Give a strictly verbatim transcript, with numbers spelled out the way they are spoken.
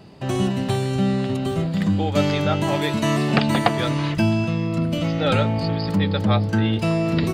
På ovansidan har vi två stycken snören som vi ska knyta fast i